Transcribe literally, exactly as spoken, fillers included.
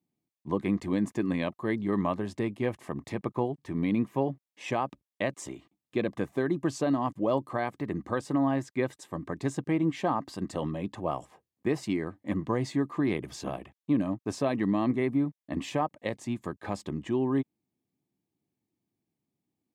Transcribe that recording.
Looking to instantly upgrade your Mother's Day gift from typical to meaningful? Shop Etsy. Get up to thirty percent off well-crafted and personalized gifts from participating shops until May twelfth. This year, embrace your creative side. You know, the side your mom gave you, and shop Etsy for custom jewelry,